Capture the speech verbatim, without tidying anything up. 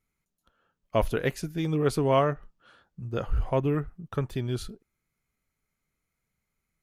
After exiting the reservoir, the Hodder continues